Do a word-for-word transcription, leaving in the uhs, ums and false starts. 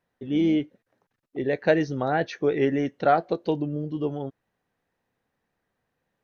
Ele, ele é carismático, ele trata todo mundo de uma